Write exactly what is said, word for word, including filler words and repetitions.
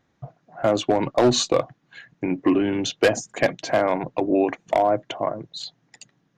has won Ulster in Bloom's Best Kept Town award five times.